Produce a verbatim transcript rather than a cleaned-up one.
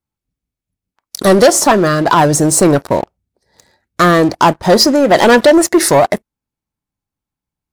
And this time round, I was in Singapore. And I'd posted the event, and I've done this before.